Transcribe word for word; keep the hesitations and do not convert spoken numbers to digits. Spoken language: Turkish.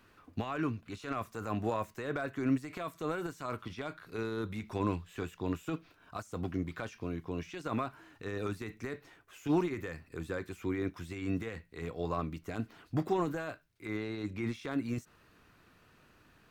Malum geçen haftadan bu haftaya, belki önümüzdeki haftalara da sarkacak e, bir konu söz konusu. Aslında bugün birkaç konuyu konuşacağız ama e, özetle Suriye'de, özellikle Suriye'nin kuzeyinde e, olan biten, bu konuda e, gelişen insan